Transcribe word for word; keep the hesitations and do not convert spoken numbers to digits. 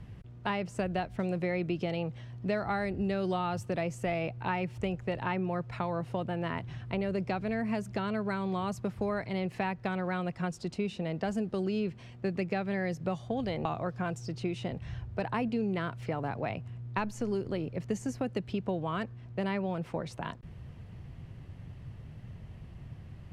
I've said that from the very beginning. There are no laws that I say I think that I'm more powerful than that. I know the governor has gone around laws before and in fact gone around the Constitution and doesn't believe that the governor is beholden to law or Constitution. But I do not feel that way. Absolutely. If this is what the people want, then I will enforce that.